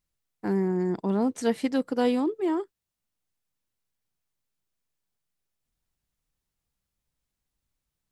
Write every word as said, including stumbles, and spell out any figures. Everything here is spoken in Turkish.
Ee, Oranın trafiği de o kadar yoğun mu ya?